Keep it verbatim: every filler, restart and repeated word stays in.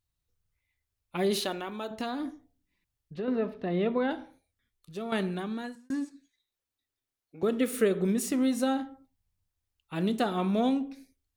Aisha Namata, Joseph Tayebwa, Joan Namazi, Godfrey Gumisiriza, Anita Among